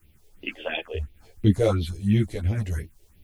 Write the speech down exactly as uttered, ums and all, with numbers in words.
Exactly. Because you can hydrate.